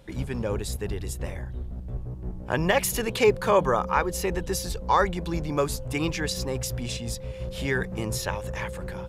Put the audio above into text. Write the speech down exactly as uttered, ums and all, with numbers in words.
even notice that it is there. Uh, next to the Cape Cobra, I would say that this is arguably the most dangerous snake species here in South Africa.